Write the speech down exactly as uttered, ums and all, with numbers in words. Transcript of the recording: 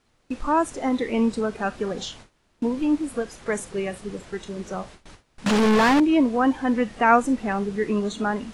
He paused to enter into a calculation, moving his lips briskly as he whispered to himself, "Between ninety and one hundred thousand pounds of your English money.